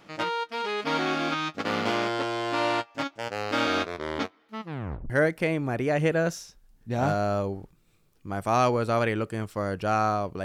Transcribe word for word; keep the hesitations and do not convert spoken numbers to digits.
Hurricane Maria hit us. Yeah. Uh, my father was already looking for a job, like